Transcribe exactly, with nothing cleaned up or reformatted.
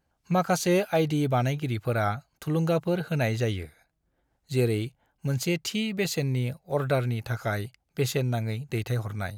माखासे आई.डी. बानायगिरिफोरा थुलुंगाफोर होनाय जायो, जेरै मोनसे थि बेसेननि अर्डारनि थाखाय बेसेन नाङै दैथायहरनाय।